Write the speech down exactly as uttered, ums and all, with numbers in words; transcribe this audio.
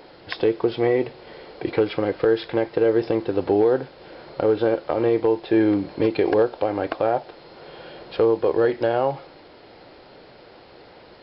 mistake was made, because when I first connected everything to the board, I was uh, unable to make it work by my clap. So, but right now,